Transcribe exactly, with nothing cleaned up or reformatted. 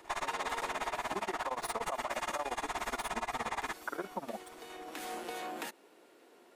будь-яка особа має право бути присутньою у відкритому